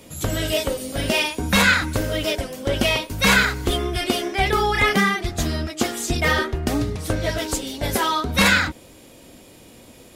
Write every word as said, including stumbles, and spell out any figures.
둥글게 둥글게 싹 둥글게 둥글게 싹 빙글빙글 돌아가며 춤을 춥시다. 손뼉을 치면서 싹